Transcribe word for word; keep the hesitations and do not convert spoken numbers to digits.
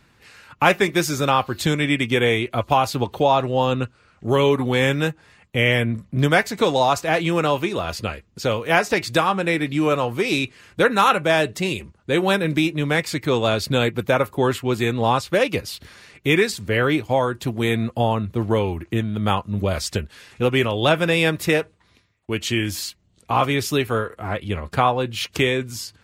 I think this is an opportunity to get a, a possible quad one road win. And New Mexico lost at U N L V last night. So Aztecs dominated U N L V. They're not a bad team. They went and beat New Mexico last night, but that, of course, was in Las Vegas. It is very hard to win on the road in the Mountain West. And it'll be an eleven a.m. tip, which is obviously for, uh, you know, college kids,